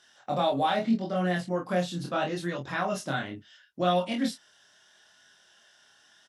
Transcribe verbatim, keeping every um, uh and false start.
about why people don't ask more questions about Israel Palestine. Well, interesting.